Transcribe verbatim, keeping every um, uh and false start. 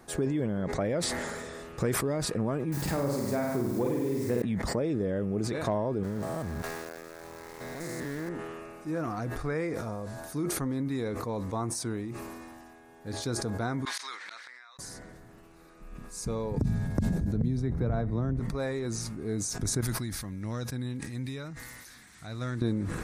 with you and are going to play us, play for us. And why don't you tell us exactly what it is that you play there and what is it yeah. called? And you know, I play a flute from India called Bansuri. It's just a bamboo flute, nothing else. So the music that I've learned to play is is specifically from northern India. I learned in